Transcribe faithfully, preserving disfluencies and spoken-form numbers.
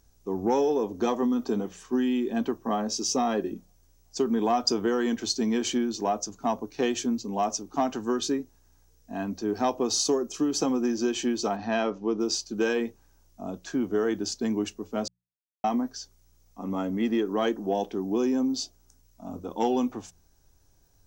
the role of government in a free enterprise society. Certainly lots of very interesting issues, lots of complications, and lots of controversy. And to help us sort through some of these issues, I have with us today uh, two very distinguished professors of economics. On my immediate right, Walter Williams, uh, the Olin Professor.